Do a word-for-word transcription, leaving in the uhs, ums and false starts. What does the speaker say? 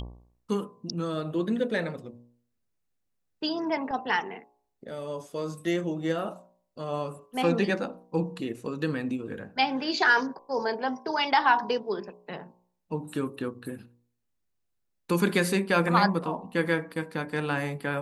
तो अ, दो दिन का प्लान है मतलब? तीन दिन का प्लान है। फर्स्ट डे हो गया। First day mehndi. क्या था? ओके, फर्स्ट डे मेहंदी वगैरह। मेहंदी शाम को, मतलब टू एंड हाफ डे बोल सकते हैं। Okay okay okay. तो फिर कैसे क्या करना हाँ है तो बताओ, क्या क्या क्या क्या क्या लाएं क्या?